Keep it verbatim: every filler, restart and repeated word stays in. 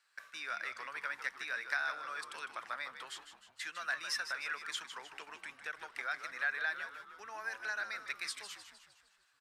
activa, económicamente activa de cada uno de estos departamentos, si uno analiza también lo que es su Producto Bruto Interno que va a generar el año, uno va a ver claramente que estos